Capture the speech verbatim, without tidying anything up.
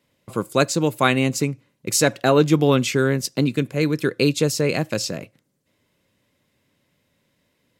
For flexible financing, accept eligible insurance, and you can pay with your H S A F S A.